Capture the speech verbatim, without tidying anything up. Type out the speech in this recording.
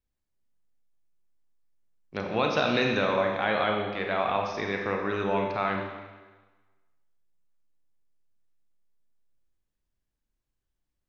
No, once I'm in though, like I, I will get out. I'll stay there for a really long time.